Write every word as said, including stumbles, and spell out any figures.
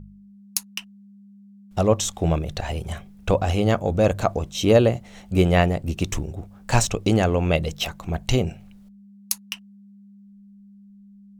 Alot skuma mit ahinya, to ahinya ober ka ochiele gi nyanya gi kitungu, kasto inyalo mede chak matin.